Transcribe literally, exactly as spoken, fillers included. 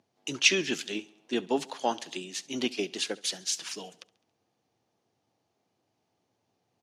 Intuitively, the above quantities indicate this represents the flow.